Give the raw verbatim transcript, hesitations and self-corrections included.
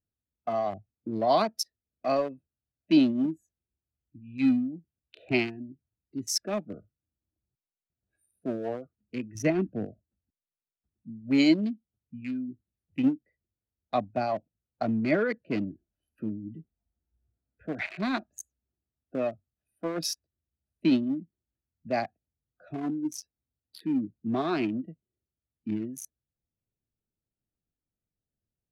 A lot of things you can discover. For example, when you think about American food, perhaps the first thing that comes to mind is